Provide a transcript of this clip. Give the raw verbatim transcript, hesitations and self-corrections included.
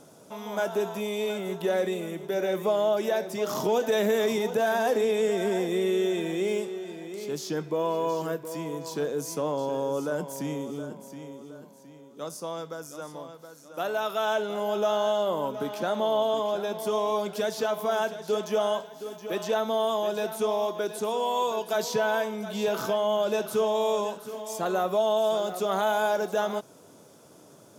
محمد دیگری به روایتی خود حیدری، چه شباهتی چه اصالتی یا صاحب الزمان. بلغ العلا به کمال تو، کشفت دجا به جمال تو، به تو قشنگی خال تو صلوات و هر دم